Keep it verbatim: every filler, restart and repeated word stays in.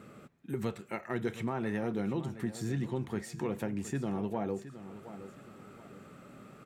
le, votre, un document à l'intérieur d'un autre, vous pouvez utiliser l'icône proxy pour le faire glisser d'un endroit à l'autre.